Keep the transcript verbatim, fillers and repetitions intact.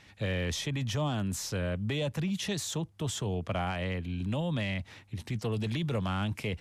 eh, Shelley Jones, Beatrice Sottosopra è il nome, il titolo del libro, ma anche